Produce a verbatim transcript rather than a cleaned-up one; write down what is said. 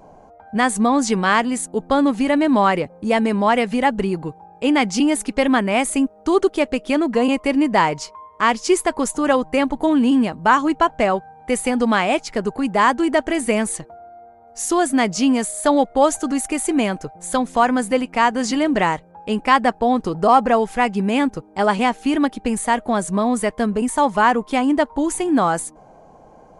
Nas mãos de Marlis, o pano vira memória, e a memória vira abrigo. Em nadinhas que permanecem, tudo que é pequeno ganha eternidade. A artista costura o tempo com linha, barro e papel, tecendo uma ética do cuidado e da presença. Suas nadinhas são o oposto do esquecimento, são formas delicadas de lembrar. Em cada ponto, dobra ou fragmento, ela reafirma que pensar com as mãos é também salvar o que ainda pulsa em nós.